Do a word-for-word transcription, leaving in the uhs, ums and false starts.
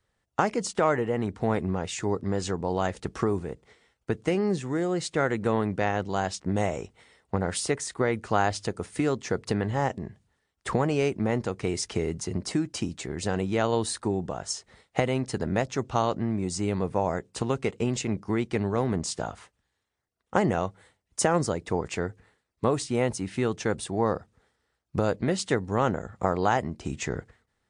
I could start at any point in my short, miserable life to prove it, but things really started going bad last May when our sixth grade class took a field trip to Manhattan. twenty-eight mental case kids and two teachers on a yellow school bus heading to the Metropolitan Museum of Art to look at ancient Greek and Roman stuff. I know, it sounds like torture. Most Yancey field trips were. But Mister Brunner, our Latin teacher,